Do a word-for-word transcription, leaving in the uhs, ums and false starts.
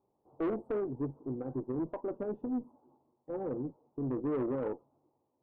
also exists in magazine publications and in the real world.